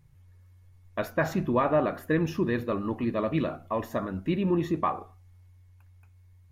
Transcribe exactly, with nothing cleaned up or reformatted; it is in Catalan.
Està situada a l'extrem sud-est del nucli de la vila, al cementiri municipal.